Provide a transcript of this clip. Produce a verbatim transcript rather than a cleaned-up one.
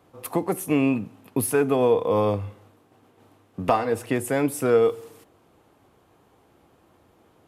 Tako kot sem usedel uh, danes, kje sem, se